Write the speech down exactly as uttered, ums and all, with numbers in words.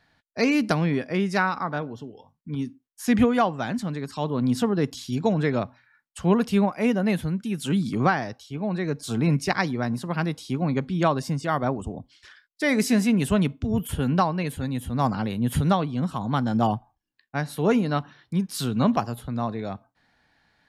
A 等于 A 加二百五十五，你 C P U 要完成这个操作，你是不是得提供这个，除了提供 A 的内存地址以外，提供这个指令加以外，你是不是还得提供一个必要的信息二百五十五？这个信息你说你不存到内存，你存到哪里？你存到银行吗？难道？哎，所以呢，你只能把它存到这个